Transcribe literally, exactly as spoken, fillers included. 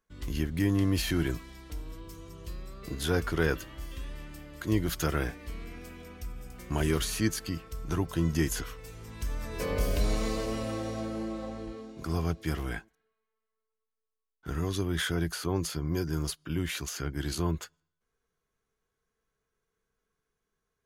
Евгений Мисюрин. Джек Ред. Книга вторая. Майор Сицкий, друг индейцев. Глава первая. Розовый шарик солнца медленно сплющился о горизонт.